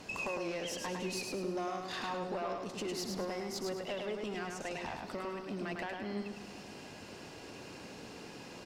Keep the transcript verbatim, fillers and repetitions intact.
coleus. I just love how well it just blends with everything else that I have grown in my garden.